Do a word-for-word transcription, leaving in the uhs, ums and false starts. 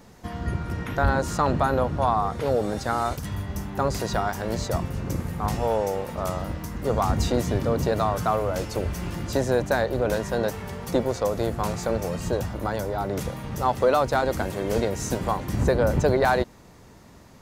当然上班的话，因为我们家当时小孩很小，然后呃又把妻子都接到大陆来住，其实在一个人生的地不熟的地方生活是蛮有压力的。然后回到家就感觉有点释放这个这个压力。